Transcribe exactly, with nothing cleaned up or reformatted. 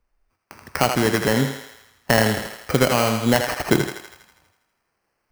copy it again, and put it on next to.